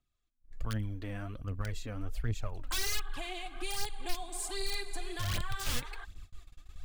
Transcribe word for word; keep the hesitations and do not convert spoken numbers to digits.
bring down the ratio and the threshold. I can't get no sleep tonight.